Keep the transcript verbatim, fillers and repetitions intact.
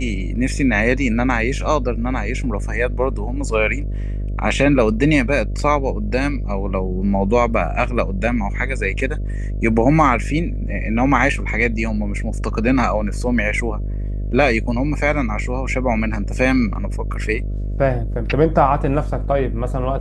نفسي إن عيالي إن أنا أعيش أقدر إن أنا أعيشهم رفاهيات برضه وهم صغيرين، عشان لو الدنيا بقت صعبة قدام أو لو الموضوع بقى أغلى قدام أو حاجة زي كده، يبقى هم عارفين إن هم عاشوا الحاجات دي، هم مش مفتقدينها أو نفسهم يعيشوها، لا يكون هم فعلا عاشوها وشبعوا منها. أنت فاهم أنا بفكر في إيه؟ فاهم فاهم. طب انت عاطل نفسك طيب مثلا وقت